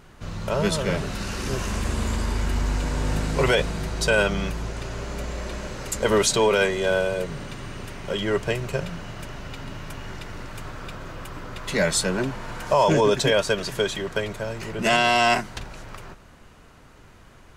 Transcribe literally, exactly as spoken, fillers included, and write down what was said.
Ah. This guy. What about, um, ever restored a, uh, a European car? T R seven. Oh, well, the T R seven is the first European car you would have done? Nah.